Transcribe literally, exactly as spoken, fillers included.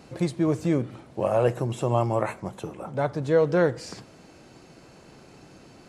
Peace be with you. Wa alaikum salam wa rahmatullah. Doctor Gerald Dirks.